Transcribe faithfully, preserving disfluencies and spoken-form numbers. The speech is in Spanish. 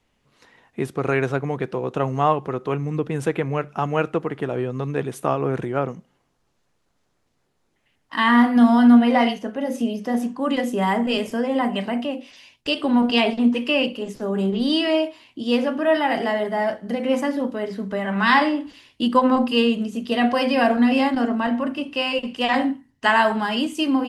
Y después regresa como que todo traumado, pero todo el mundo piensa que muer- ha muerto porque el avión donde él estaba lo derribaron. Ah, no, no me la he visto, pero sí he visto así curiosidades de eso de la guerra que, que como que hay gente que, que sobrevive y eso, pero la, la verdad regresa súper, súper mal y como que ni siquiera puede llevar una vida normal porque que, quedan traumadísimos